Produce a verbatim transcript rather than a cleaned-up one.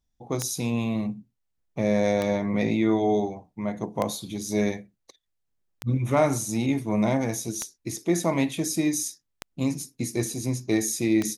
pouco assim, é meio, como é que eu posso dizer? Invasivo, né? Esses, especialmente esses, ins- esses, esses